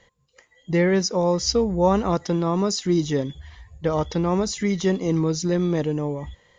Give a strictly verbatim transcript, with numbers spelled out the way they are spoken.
There is also one autonomous region, the Autonomous Region in Muslim Mindanao.